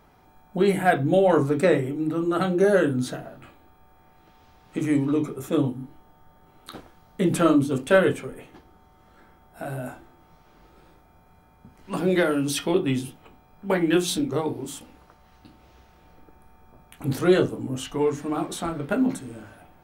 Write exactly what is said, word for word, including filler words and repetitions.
We had more of the game than the Hungarians had, if you look at the film, in terms of territory. Uh, the Hungarians scored these magnificent goals, and three of them were scored from outside the penalty area.